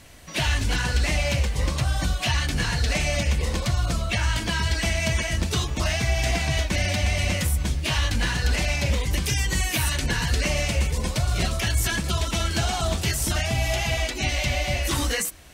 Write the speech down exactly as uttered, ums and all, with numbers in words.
Gánale, gánale, gánale, tú puedes. Gánale, no te quedes, gánale y alcanza todo lo que sueñes. Tu destino.